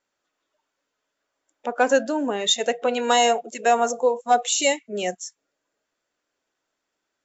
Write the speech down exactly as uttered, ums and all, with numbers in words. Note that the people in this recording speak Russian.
Пока ты думаешь, я так понимаю, у тебя мозгов вообще нет.